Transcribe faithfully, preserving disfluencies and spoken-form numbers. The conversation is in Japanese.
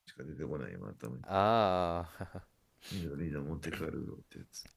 しか出てこない、今頭に。ああ、緑のモンテカルロってやつ。